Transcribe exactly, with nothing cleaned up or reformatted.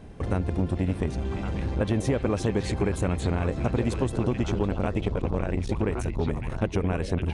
Importante punto di difesa. L'Agenzia per la Cybersicurezza Nazionale ha predisposto dodici buone pratiche per lavorare in sicurezza, come aggiornare sempre